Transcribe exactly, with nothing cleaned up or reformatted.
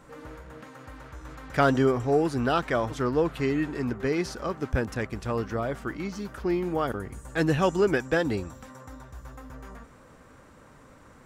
Conduit holes and knockouts are located in the base of the Pentec IntelliDrive for easy, clean wiring and to help limit bending.